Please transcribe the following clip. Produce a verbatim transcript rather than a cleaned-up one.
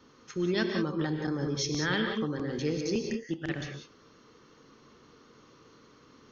Fulla com a planta medicinal, com a analgèsic i per